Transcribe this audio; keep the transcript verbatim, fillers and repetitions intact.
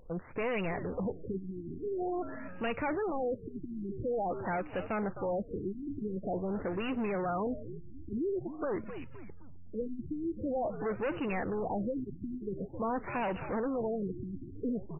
I'm staring at it. My cousin always told me the pull-out couch that's on the floor so my cousin to leave me alone. He was hurt. When he was looking at me, I heard the sound of a small child running away in the